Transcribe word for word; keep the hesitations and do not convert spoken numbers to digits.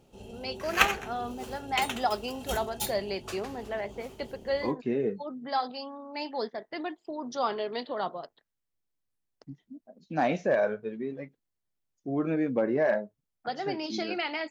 मेरे को ना अ, मतलब मैं ब्लॉगिंग थोड़ा बहुत कर लेती हूँ, मतलब ऐसे टिपिकल ओके। फूड ब्लॉगिंग नहीं बोल सकते बट फूड जॉनर में थोड़ा बहुत। नाइस है यार, फिर भी लाइक फूड में भी बढ़िया है। मतलब अच्छा चीज इनिशियली है। मैंने